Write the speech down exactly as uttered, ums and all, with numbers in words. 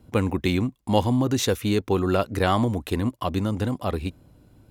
പെൺകുട്ടിയും മൊഹമ്മദ് ശഫീയെപ്പോലുള്ള ഗ്രാമമുഖ്യനും അഭിനന്ദനം അർഹിക്കുന്നു.